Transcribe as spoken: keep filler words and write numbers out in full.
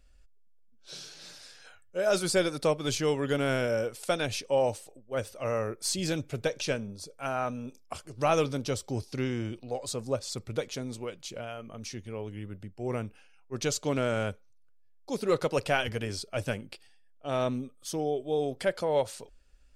As we said at the top of the show, we're going to finish off with our season predictions. Um, rather than just go through lots of lists of predictions, which um, I'm sure you can all agree would be boring, we're just going to go through a couple of categories, I think. Um, so we'll kick off